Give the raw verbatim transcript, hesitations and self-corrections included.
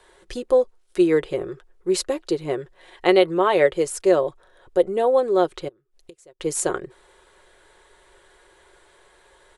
People feared him, respected him, and admired his skill, but no one loved him except his son.